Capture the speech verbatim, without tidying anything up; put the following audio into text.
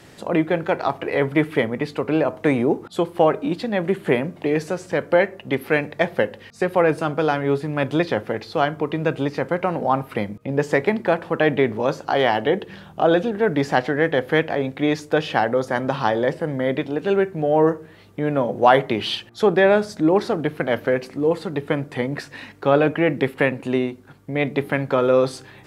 or you can cut after every frame. It is totally up to you. So for each and every frame, there is a separate different effect. Say for example, I'm using my glitch effect, so I'm putting the glitch effect on one frame. In the second cut, what I did was I added a little bit of desaturated effect. I increased the shadows and the highlights and made it a little bit more, you know, whitish. So there are lots of different effects, lots of different things, color grade differently, made different colors.